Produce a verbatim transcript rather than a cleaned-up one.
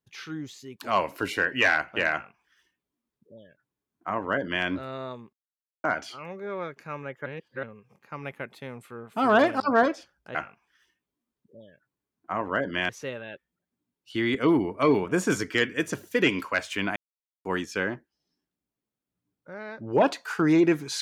true sequel. Oh, for sure. Yeah, yeah. Um, yeah. All right, man. Um, that. I'm gonna go with a comedy cartoon. Comedy cartoon for. for all right, all right. I, yeah. yeah. All right, man. I say that. Here you. Oh, oh, this is a good. It's a fitting question for you, sir. Uh, what creative